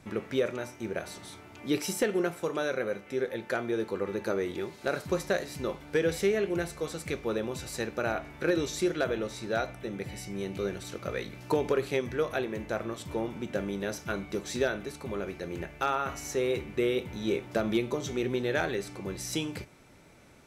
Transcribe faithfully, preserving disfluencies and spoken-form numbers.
ejemplo, piernas y brazos. ¿Y existe alguna forma de revertir el cambio de color de cabello? La respuesta es no, pero sí hay algunas cosas que podemos hacer para reducir la velocidad de envejecimiento de nuestro cabello, como por ejemplo alimentarnos con vitaminas antioxidantes como la vitamina A, C, D y E, también consumir minerales como el zinc